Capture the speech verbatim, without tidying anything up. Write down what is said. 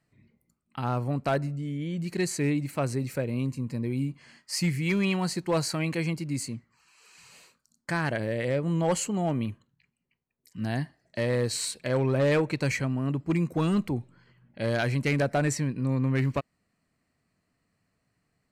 a vontade de ir, de crescer e de fazer diferente, entendeu? E se viu em uma situação em que a gente disse, cara, é o nosso nome, né? É, é o Léo que tá chamando. Por enquanto, é, a gente ainda tá nesse, no, no mesmo